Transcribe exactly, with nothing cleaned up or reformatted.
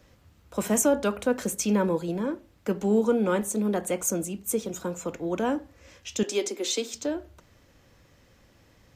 Professor Doktor Christina Morina, geboren neunzehnhundertsechsundsiebzig in Frankfurt (Oder), studierte Geschichte